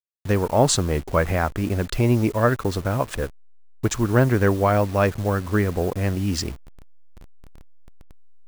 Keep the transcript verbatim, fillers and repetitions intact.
They were also made quite happy in obtaining the articles of outfit, which would render their wild life more agreeable and easy.